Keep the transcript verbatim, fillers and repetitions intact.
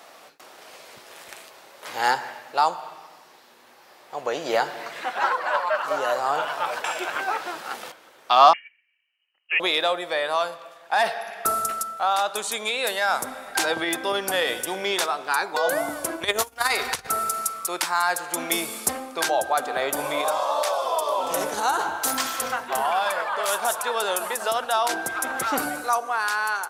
Hả? Long? Ông bị gì vậy? Đi về thôi. Ờ bị ở đâu đi về thôi. Ê à, tôi suy nghĩ rồi nha. Tại vì tôi nể Yumi là bạn gái của ông, nên hôm nay tôi tha cho Yumi. Tôi bỏ qua chuyện này cho Yumi đó. Thiệt hả? Rồi, tôi nói thật chứ bao giờ biết giỡn đâu. Long à,